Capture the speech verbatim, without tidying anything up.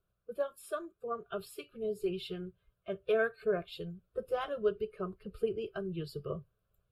Without some form of synchronization and error correction, the data would become completely unusable.